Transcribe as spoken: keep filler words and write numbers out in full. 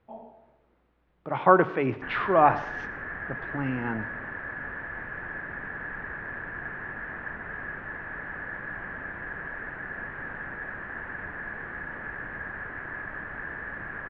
But a heart of faith trusts the plan.